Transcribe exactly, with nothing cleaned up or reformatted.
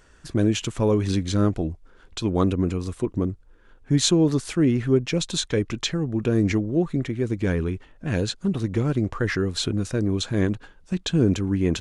managed to follow his example, to the wonderment of the footman, who saw the three who had just escaped a terrible danger walking together gaily as, under the guiding pressure of Sir Nathaniel's hand, they turned to re-enter